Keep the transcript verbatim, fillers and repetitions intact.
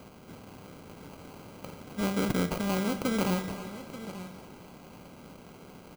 Давай играть.